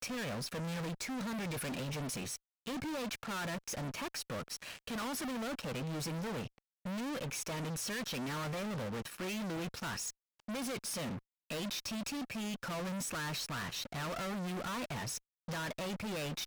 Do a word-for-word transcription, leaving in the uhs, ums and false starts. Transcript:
materials from nearly two hundred different agencies. E P H products and textbooks can also be located using Louis. New extended searching now available with free Louis Plus. Visit soon. H T T P colon slash slash L O U I S dot A P H